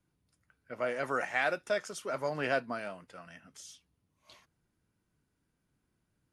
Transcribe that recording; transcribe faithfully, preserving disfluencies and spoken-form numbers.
Have I ever had a Texas? I've only had my own, Tony. That's